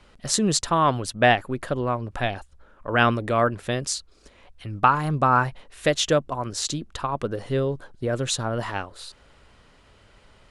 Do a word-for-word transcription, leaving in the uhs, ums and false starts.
As soon as Tom was back, we cut along the path, around the garden fence, and by and by fetched up on the steep top of the hill the other side of the house.